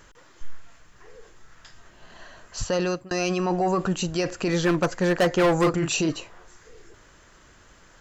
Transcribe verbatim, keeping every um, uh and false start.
салют но я не могу выключить детский режим подскажи как его выключить